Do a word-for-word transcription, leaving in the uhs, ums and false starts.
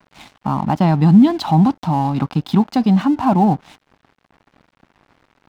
어 맞아요. 몇 년 전부터 이렇게 기록적인 한파로